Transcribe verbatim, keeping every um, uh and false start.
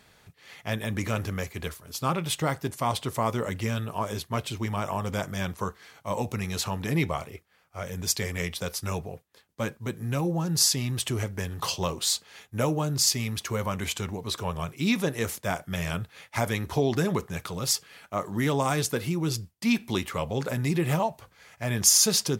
and, and begun to make a difference. Not a distracted foster father, again, as much as we might honor that man for uh, opening his home to anybody uh, in this day and age, that's noble. But but no one seems to have been close. No one seems to have understood what was going on, even if that man, having pulled in with Nicholas, uh, realized that he was deeply troubled and needed help, and insisted